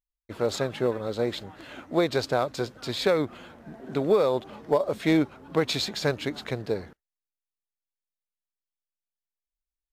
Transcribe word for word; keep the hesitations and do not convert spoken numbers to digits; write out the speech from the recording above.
For a Century organisation, we're just out to, to show the world what a few British eccentrics can do.